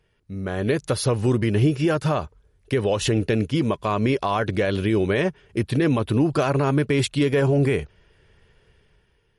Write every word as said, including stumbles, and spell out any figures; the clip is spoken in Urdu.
میں نے تصور بھی نہیں کیا تھا کہ واشنگٹن کی مقامی آرٹ گیلریوں میں اتنے متنوع کارنامے پیش کیے گئے ہوں گے۔